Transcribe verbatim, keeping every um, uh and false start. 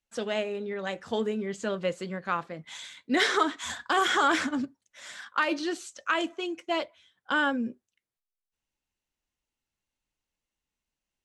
away and you're like holding your syllabus in your coffin. No, um, I just, I think that, um,